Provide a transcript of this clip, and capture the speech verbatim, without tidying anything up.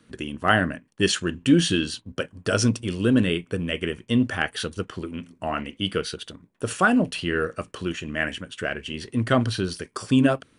the environment. This reduces but doesn't eliminate the negative impacts of the pollutant on the ecosystem. The final tier of pollution management strategies encompasses the cleanup